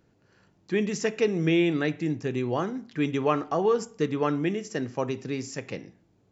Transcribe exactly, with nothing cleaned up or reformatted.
twenty-second May nineteen thirty-one, twenty-one hours thirty-one minutes and forty-three second.